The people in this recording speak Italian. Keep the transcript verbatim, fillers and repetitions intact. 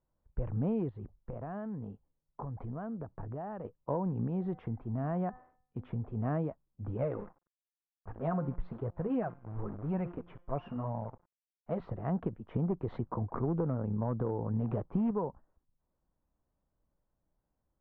per mesi, per anni, continuando a pagare ogni mese centinaia e centinaia di euro. Parliamo di psichiatria, vuol dire che ci possono essere anche vicende che si concludono in modo negativo